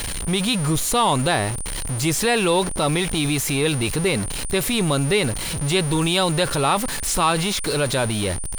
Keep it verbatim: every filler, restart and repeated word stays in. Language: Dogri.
मिगी गुस्सा औंदा ऐ जिसलै लोक तमिल टीवी सीरियल दिखदे न ते फ्ही मनदे न जे दुनिया उं'दे खलाफ साजश रचा दी ऐ।